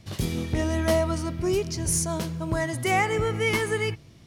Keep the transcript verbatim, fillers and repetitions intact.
Billy Ray was a preacher's son, and when his daddy would visit, he